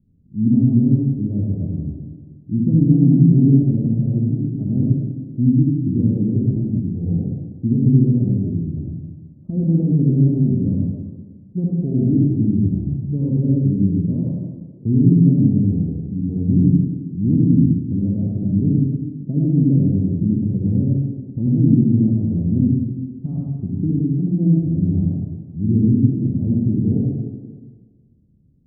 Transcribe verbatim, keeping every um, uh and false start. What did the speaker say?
이만 명 증가했다고. 일정기간 보험에 가입한 사람이 있다면 공직급여를 받을 수 있고 직업부여를 받을 수 있습니다. 사회보장제도에 하는 것, 실업보험이 아닙니다. 실업에 대비해서 고용기간 내고 이 보험은 무엇인지 정답하시는 분은 짧은 문자 오십 분 카테고리에 정보 이용료와 보다는 사 구칠삼공 번이나 무료인 아이티로